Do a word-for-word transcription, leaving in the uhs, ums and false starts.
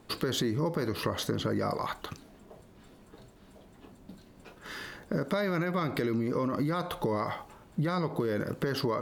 pesi opetuslastensa jalat. Päivän evankeliumi on jatkoa jalkojen pesua